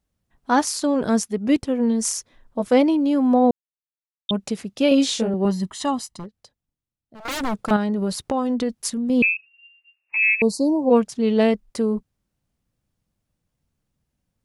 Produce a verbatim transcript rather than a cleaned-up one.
As soon as the bitterness of any new mortification was exhausted, another kind was pointed to me, was inwardly led to